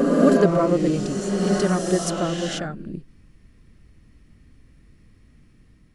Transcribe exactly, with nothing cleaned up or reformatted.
What are the probabilities? Interrupted Spargo sharply.